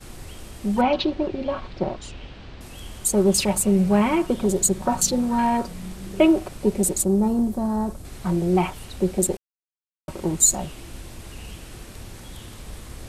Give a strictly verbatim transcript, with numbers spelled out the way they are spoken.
Where do you think you left it? So we're stressing where because it's a question word, think because it's a main verb, and left because it's also.